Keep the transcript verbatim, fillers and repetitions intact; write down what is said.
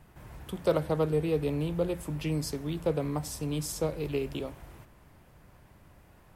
Tutta la cavalleria di Annibale fuggì inseguita da Massinissa e Ledio.